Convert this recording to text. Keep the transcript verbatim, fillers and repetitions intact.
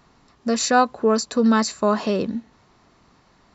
The shock was too much for him.